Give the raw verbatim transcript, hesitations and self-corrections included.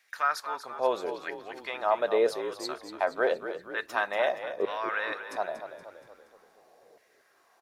Classical composers like Wolfgang Amadeus Mozart have written Le Tonnerre et Tonnerre.